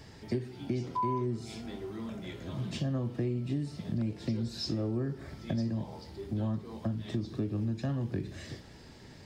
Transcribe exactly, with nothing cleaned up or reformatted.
If it is channel pages, make things slower, and I don't want them to click on the channel page.